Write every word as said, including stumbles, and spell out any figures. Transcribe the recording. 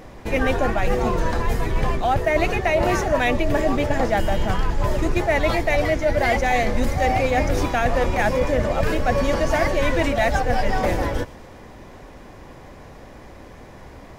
ने करवाई थी। और पहले के टाइम में इसे रोमांटिक महल भी कहा जाता था, क्योंकि पहले के टाइम में जब राजाएं युद्ध करके या तो शिकार करके आते थे तो अपनी पत्नियों के साथ यहीं पे रिलैक्स करते थे।